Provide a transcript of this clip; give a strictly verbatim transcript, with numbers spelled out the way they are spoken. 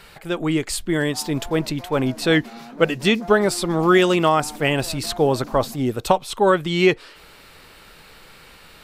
that we experienced in twenty twenty-two, but it did bring us some really nice fantasy scores across the year. The top score of the year